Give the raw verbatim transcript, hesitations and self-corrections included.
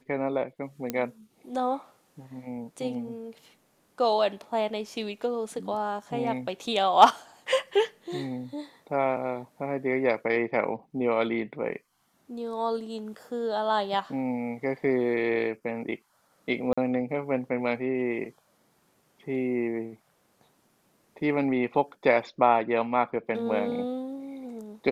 แค่นั้นแหละก็เหมือนกันเนาะอืมจริง อืม goal and plan ในชีวิตก็รู้สึกว่าแค่อยากไปเที่ยวอ่ะอืมถ้าถ้าให้เดี๋ยวอยากไปแถวนิวออร์ลีนส์ด้วยนิวออร์ลีนคืออะไรอ่ะอืมก็คือเป็นอีกอีกเมืองหนึ่งก็เป็นเป็นเมืองที่ที่ที่มันมีพวกแจ๊สบาร์เยอะมากคือเป็นอืเมืองม